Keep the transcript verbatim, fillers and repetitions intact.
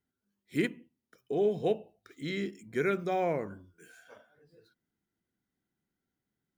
Hipp og hopp i Grøndalen.